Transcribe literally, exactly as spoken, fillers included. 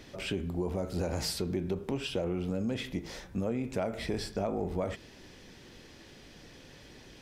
Przy ich głowach zaraz sobie dopuszcza różne myśli. No i tak się stało właśnie.